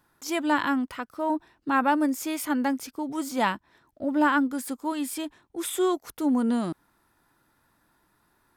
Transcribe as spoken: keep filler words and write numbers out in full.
जेब्ला आं थाखोआव माबा मोनसे सानदांथिखौ बुजिया, अब्ला आं गोसोखौ एसे उसु खुथु मोनो।